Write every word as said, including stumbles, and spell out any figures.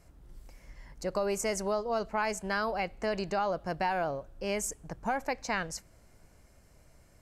Jokowi says world oil price now at thirty dollars per barrel is the perfect chance